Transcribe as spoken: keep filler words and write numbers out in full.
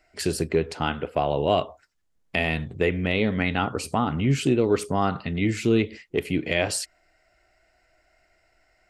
is a good time to follow up. And they may or may not respond. Usually they'll respond. And usually if you ask